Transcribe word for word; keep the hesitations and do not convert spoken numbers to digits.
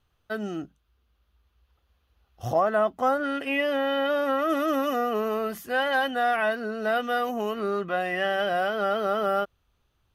خلق الإنسان علمه البيان